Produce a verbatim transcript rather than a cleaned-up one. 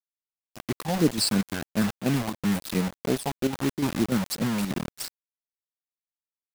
The Ecology Center and Honeywood Museum also hold weekly events and meetings.